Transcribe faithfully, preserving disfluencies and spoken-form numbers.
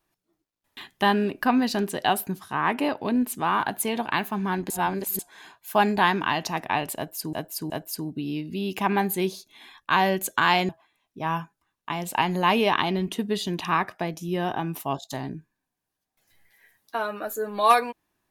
Dann kommen wir schon zur ersten Frage. Und zwar erzähl doch einfach mal ein bisschen von deinem Alltag als Azubi. Wie kann man sich als ein, ja, als ein Laie einen typischen Tag bei dir ähm, vorstellen? Ähm, also morgen